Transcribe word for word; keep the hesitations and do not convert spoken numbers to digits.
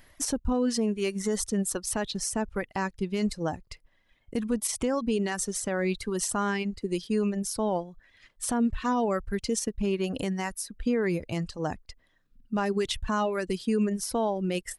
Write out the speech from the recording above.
Supposing the existence of such a separate active intellect, it would still be necessary to assign to the human soul some power participating in that superior intellect, by which power the human soul makes